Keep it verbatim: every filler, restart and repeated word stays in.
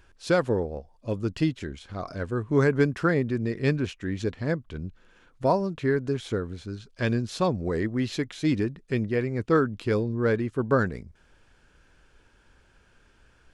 Several of the teachers, however, who had been trained in the industries at Hampton, volunteered their services, and in some way we succeeded in getting a third kiln ready for burning.